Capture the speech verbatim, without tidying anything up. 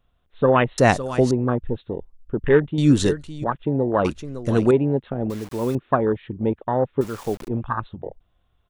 So I sat, so holding I my pistol, prepared to use it, to watching the light, watching the light, and awaiting the time when the glowing fire should make all further hope impossible.